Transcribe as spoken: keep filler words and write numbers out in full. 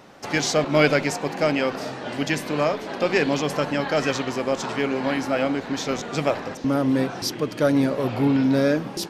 Pierwsze moje takie spotkanie od dwudziestu lat. Kto wie, może ostatnia okazja, żeby zobaczyć wielu moich znajomych. Myślę, że warto. Mamy spotkanie ogólne z